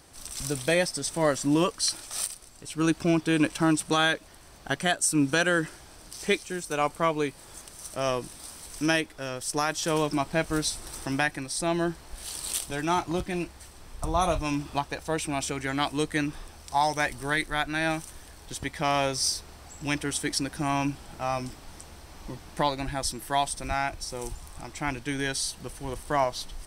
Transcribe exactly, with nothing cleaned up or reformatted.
the best as far as looks. It's really pointed and it turns black. I got some better pictures that I'll probably uh, make a slideshow of my peppers from back in the summer. They're not looking, a lot of them, like that first one I showed you, are not looking all that great right now, just because winter's fixing to come. Um, we're probably going to have some frost tonight, so I'm trying to do this before the frost.